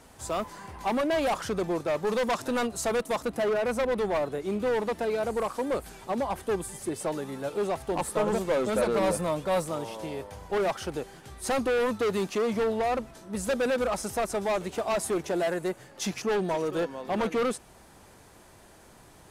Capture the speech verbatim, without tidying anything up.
Amma nə yaxşıdır burada? Burada vaxtıyla Sovet vaxtı təyyarə zavodu vardı. İndi orada təyyarə buraxılmır. Amma avtobus istehsal edirlər. Öz avtobusları da qazla, qazla işləyir. O yaxşıdır. Sən doğru dedin ki, yollar bizdə belə bir assosiasiya vardı ki, Asiya ölkələridir, çirkli olmalıdır. Amma görürsün